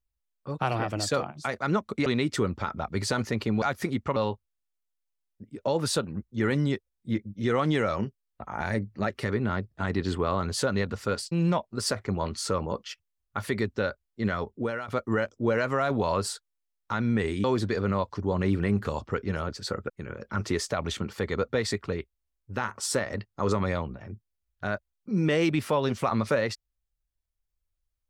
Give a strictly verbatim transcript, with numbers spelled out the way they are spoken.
Okay. I don't have enough so time. I, I'm not you really need to unpack that because I'm thinking, well, I think you probably, all of a sudden, you're in your, you, you're on your own. I, like Kevin, I, I did as well. And I certainly had the first, not the second one so much. I figured that, you know, wherever, wherever I was, I'm me. Always a bit of an awkward one, even in corporate, you know, it's a sort of, you know, anti-establishment figure. But basically, that said, I was on my own then. Uh, maybe falling flat on my face.